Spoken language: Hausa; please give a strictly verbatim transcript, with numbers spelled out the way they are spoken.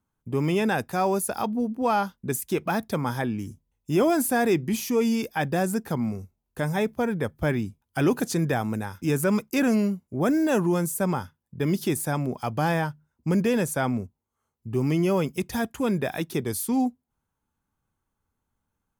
domin yana kawo wasu abubuwa da suke ɓata muhalli. Yawan sare bishiyoyi a dazukanmu kan haifar da fari a lokacin damina, ya zama irin wannan ruwan sama da muke samu a baya mun daina samu domin yawan itatuwan da ake da su